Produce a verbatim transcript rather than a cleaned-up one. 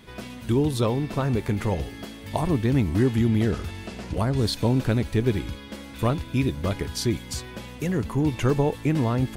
dual zone climate control, auto dimming rear view mirror, wireless phone connectivity, front heated bucket seats, intercooled turbo inline